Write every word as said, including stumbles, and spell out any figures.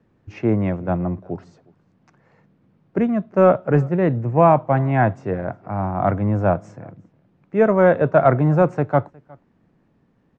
обучения в данном курсе. Принято разделять два понятия а, организации. Первое — это организация как